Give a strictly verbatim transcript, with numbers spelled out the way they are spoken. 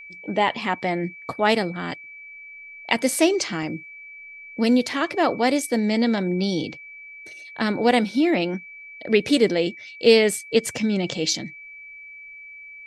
that happen quite a lot. At the same time, when you talk about what is the minimum need, um, what I'm hearing repeatedly is it's communication.